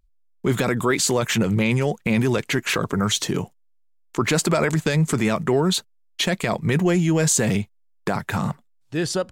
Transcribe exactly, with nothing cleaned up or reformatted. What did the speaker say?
We've got a great selection of manual and electric sharpeners, too. For just about everything for the outdoors, check out midway U S A dot com. This up